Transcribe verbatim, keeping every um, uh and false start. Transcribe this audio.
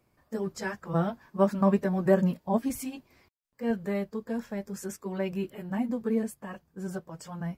те очаква в новите модерни офиси, където кафето с колеги е най-добрият старт за започване